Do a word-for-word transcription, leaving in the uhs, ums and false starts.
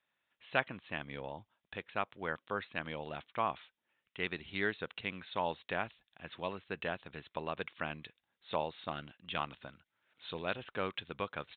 Second Samuel picks up where First Samuel left off. David hears of King Saul's death, as well as the death of his beloved friend, Saul's son, Jonathan. So let us go to the book of